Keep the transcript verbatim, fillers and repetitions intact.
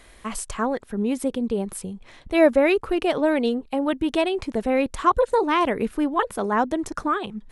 Has talent for music and dancing. They are very quick at learning and would be getting to the very top of the ladder if we once allowed them to climb.